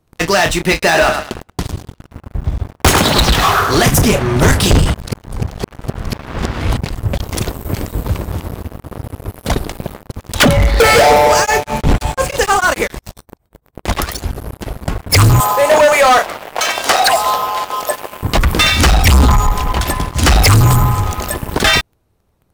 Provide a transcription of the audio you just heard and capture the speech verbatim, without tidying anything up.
I'm glad you picked that up. Let's get murky. Let's get the hell out of here. They know where we are.